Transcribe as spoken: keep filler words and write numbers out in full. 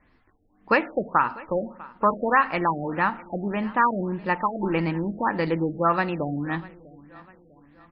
Questo fatto porterà Elaida a diventare un'implacabile nemica delle due giovani donne.